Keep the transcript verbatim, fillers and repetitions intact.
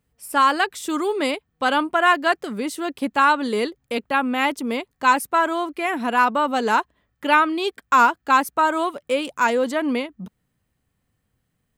सालक शुरूमे परम्परागत विश्व खिताब लेल एकटा मैचमे कास्पारोवकेँ हराबय वला क्रामनिक आ कास्पारोव एहि आयोजनमे भाग लेलनि।